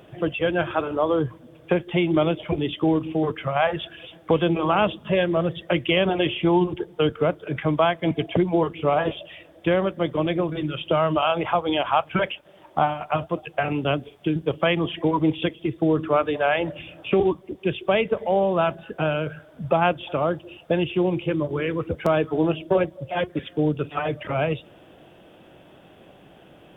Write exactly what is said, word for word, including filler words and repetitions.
Virginia had another fifteen minutes when they scored four tries. But in the last ten minutes, again, and they showed their grit and come back and get two more tries. Dermot McGonigal being the star man, having a hat-trick. Uh, and uh, the final score being sixty-four twenty-nine. So despite all that uh, bad start, Inishowen came away with a try bonus point. In fact, they scored the five tries.